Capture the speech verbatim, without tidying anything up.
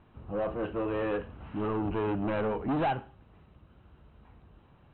Allora questo che io lo uso il mero Isar